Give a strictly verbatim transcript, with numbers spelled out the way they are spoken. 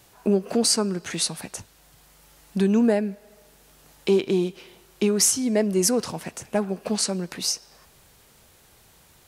où on consomme le plus, en fait, de nous-mêmes et, et, et aussi même des autres, en fait, là où on consomme le plus.